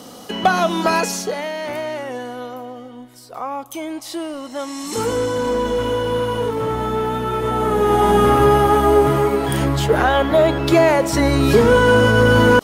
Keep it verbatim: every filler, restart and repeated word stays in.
by myself, talking to the moon, trying to get to you.